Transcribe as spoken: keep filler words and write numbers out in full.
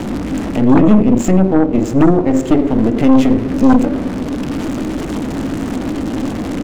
And living in Singapore is no escape from the tension either.